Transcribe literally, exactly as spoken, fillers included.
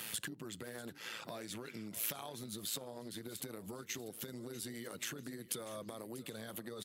Cooper's band. Uh, he's written thousands of songs. He just did a virtual Thin Lizzy uh, tribute uh, about a week and a half ago.